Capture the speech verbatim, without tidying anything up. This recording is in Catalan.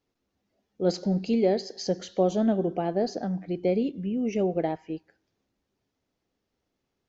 Les conquilles s'exposen agrupades amb criteri biogeogràfic.